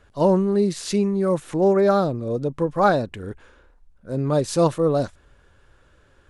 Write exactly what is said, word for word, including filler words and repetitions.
Only Signor Floriano, the proprietor, and myself are left.